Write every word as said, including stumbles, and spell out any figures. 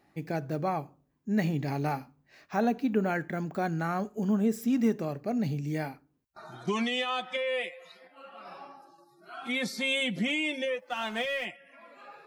का दबाव नहीं डाला। हालांकि डोनाल्ड ट्रंप का नाम उन्होंने सीधे तौर पर नहीं लिया। दुनिया के किसी भी नेता ने